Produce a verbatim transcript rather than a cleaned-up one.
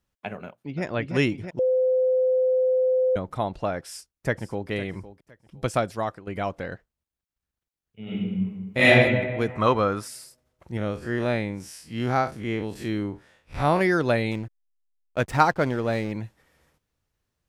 I don't know. You can't like you League. Can't, you know, complex technical game technical, technical. besides Rocket League out there. Mm. And with MOBAs, you know, three lanes, you have to be able to counter your lane, attack on your lane,